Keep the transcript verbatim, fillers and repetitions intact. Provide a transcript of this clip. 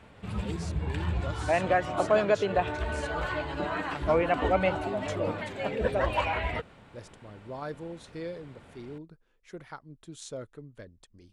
Ayan guys, ito po yung Gatinda. Pauwi na po kami. Lest my rivals here in the field should happen to circumvent me.